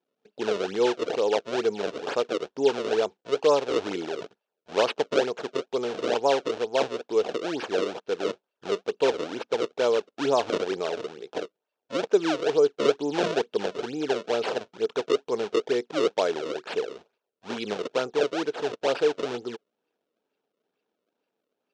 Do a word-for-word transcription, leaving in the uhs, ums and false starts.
Ikkunoiden joukossa ovat muiden muassa Sakura Tuomioja ja Kaarlo Hiljanen. Vastapainoksi Kukkonen saa valtansa vahvistuessa uusia ystäviä, mutta tosiystävät käyvät yhä harvinaisemmin. Ystävyys osoittautuu nummottomaksi niiden kanssa, jotka Kukkonen kokee kilpailuikseen. Viimeistään tuhatyhdeksänsataaseitsemänkymmentä